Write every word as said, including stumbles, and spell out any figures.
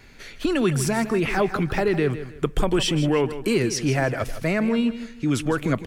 He knew exactly how competitive the publishing world is. He had a family. He was working a